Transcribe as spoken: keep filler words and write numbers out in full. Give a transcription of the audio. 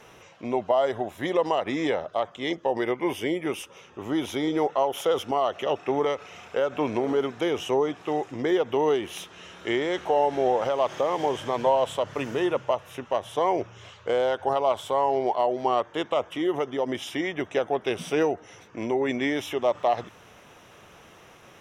no bairro Vila Maria, aqui em Palmeira dos Índios, vizinho ao SESMAC. A altura é do número dezoito sessenta e dois. E como relatamos na nossa primeira participação, é, com relação a uma tentativa de homicídio que aconteceu no início da tarde